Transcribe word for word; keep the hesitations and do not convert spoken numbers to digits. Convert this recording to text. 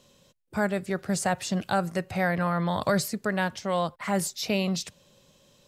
part of your perception of the paranormal or supernatural has changed?